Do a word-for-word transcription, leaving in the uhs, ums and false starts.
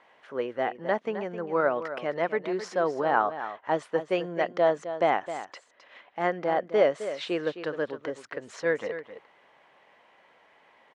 that nothing in the world can ever do so well as the thing that does best, and at this she looked a little disconcerted.